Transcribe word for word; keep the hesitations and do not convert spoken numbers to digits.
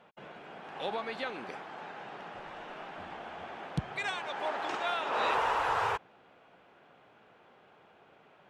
Aubameyang. Gran oportunidad.